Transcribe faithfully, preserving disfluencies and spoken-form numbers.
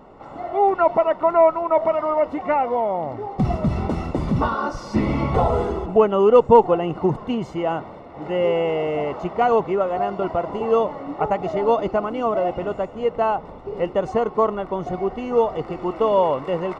Uno para Colón, uno para Nueva Chicago. Bueno, duró poco la injusticia de Chicago, que iba ganando el partido, hasta que llegó esta maniobra de pelota quieta, el tercer córner consecutivo, ejecutó desde el